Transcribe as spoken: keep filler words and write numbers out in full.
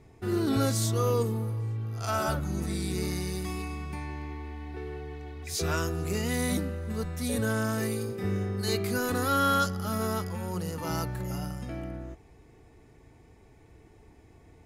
Leso agurie sangen butinai nekana one vaka